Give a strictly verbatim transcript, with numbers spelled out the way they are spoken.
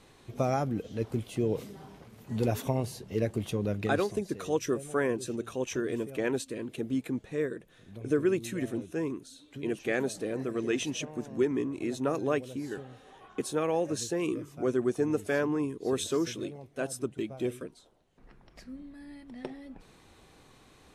Comparable, la culture de la France et la culture d'Afghanistan. I don't think the culture of France and the culture in Afghanistan can be compared. They're really two different things. In Afghanistan, the relationship with women is not like here. It's not all the same, whether within the family or socially. That's the big difference.